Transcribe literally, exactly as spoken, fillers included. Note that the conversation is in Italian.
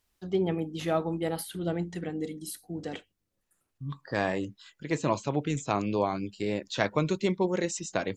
Sardegna mi diceva conviene assolutamente prendere gli scooter. Ok, perché se no stavo pensando anche, cioè, quanto tempo vorresti stare